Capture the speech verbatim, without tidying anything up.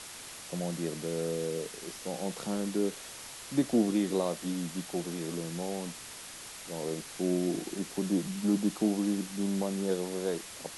comment dire, de, sont en train de découvrir la vie, découvrir le monde. Genre, il faut, il faut de, le découvrir d'une manière vraie.